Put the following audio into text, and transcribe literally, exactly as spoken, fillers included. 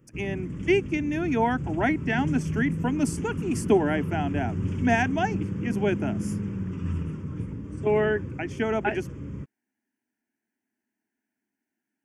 In Beacon, New York, right down the street from the Snooki store, I found out. Mad Mike is with us. So I showed up and I, just